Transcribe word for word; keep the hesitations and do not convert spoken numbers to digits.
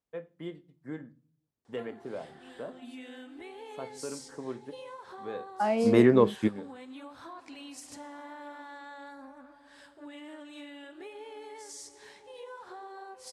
ve bir gül demeti vermişler. Saçlarım kıvırcık ve Ay. merinos gülü.